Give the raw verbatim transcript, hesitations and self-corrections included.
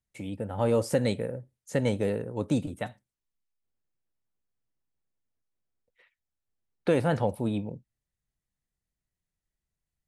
娶一个，然后又生了一个生了一个我弟弟这样。对，算同父异母。